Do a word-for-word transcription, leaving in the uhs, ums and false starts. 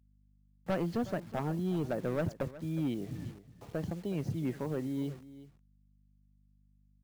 But it's just like barley, like the rice patty. It's like something you see before already.